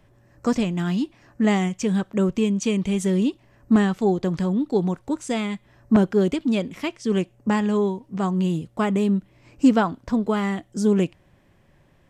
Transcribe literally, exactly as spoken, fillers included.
Có thể nói là trường hợp đầu tiên trên thế giới mà phủ tổng thống của một quốc gia mở cửa tiếp nhận khách du lịch Ba Lô vào nghỉ qua đêm, hy vọng thông qua du lịch